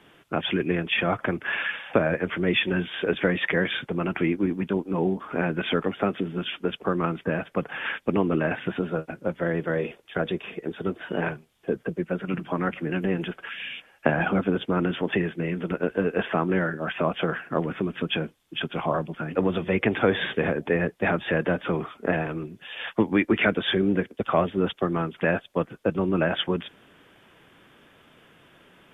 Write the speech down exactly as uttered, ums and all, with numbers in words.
absolutely in shock, and uh, information is, is very scarce at the minute. We we, we don't know uh, the circumstances of this, this poor man's death, but, but nonetheless, this is a, a very, very tragic incident uh, to, to be visited upon our community, and just uh, whoever this man is, once he is named, and uh, his family, our, our thoughts are, are with him. It's such a such a horrible thing. It was a vacant house. They they, they have said that, so um, we we can't assume the, the cause of this poor man's death, but it nonetheless would